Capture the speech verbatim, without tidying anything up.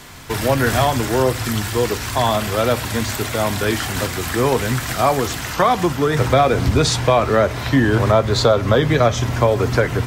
I was wondering how in the world can you build a pond right up against the foundation of the building. I was probably about in this spot right here when I decided maybe I should call the technical